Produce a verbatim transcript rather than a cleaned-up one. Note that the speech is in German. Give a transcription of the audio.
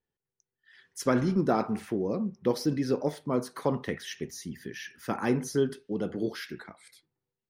Zwar liegen Daten vor, doch sind diese oftmals kontextspezifisch, vereinzelt oder bruchstückhaft.